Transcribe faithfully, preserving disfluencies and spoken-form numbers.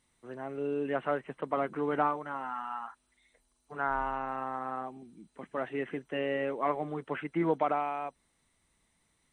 Al final ya sabes que esto para el club era una, una pues por así decirte, algo muy positivo para